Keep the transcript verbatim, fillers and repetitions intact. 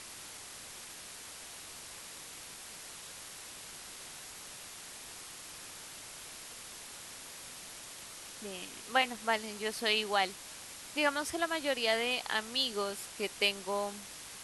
Bien, bueno, vale, yo soy igual. Digamos que la mayoría de amigos que tengo